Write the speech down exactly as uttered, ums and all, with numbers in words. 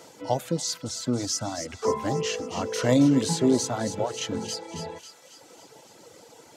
Office for Suicide Prevention are trained suicide watchers.